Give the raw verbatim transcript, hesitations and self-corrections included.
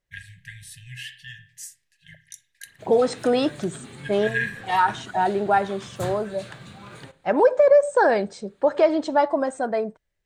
Mas não tem os sons que... Com os cliques, sim, a, a linguagem Xhosa. É muito interessante, porque a gente vai começando a entender